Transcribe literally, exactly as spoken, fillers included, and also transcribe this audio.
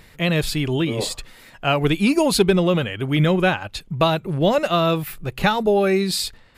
N F C least, oh. uh, where the Eagles have been eliminated. We know that. But one of the Cowboys,